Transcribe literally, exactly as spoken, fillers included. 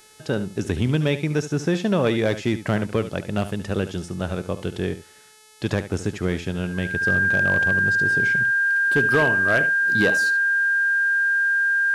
And is the human making this decision, or are you actually trying to put like enough intelligence in the helicopter to detect the situation and make its own kind of autonomous decision? It's a drone, right? Yes.